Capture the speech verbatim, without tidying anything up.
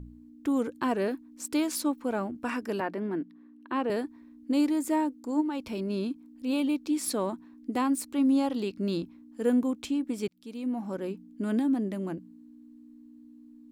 टुर आरो स्टेज श'फोराव बाहागो लादोंमोन आरो नैरोजा गु मायथाइनि रियेलिटी श' डान्स प्रीमियार लीगनि रोंग'थि बिजितगिरि महरै नुनो मोनदोंमोन।